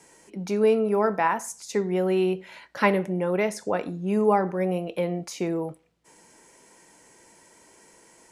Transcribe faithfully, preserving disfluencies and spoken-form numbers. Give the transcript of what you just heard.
Doing your best to really kind of notice what you are bringing into